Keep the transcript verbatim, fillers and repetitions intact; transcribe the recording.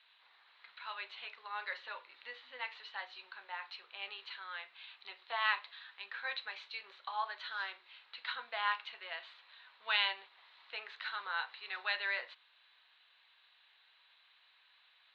could probably take longer. So this is an exercise you can come back to any time. And in fact, I encourage my students all the time to come back to this when things come up, you know, whether it's